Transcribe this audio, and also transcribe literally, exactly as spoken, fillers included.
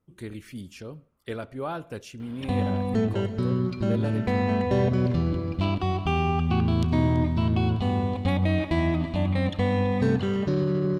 zuccherificio è la più alta ciminiera in cotto della regione.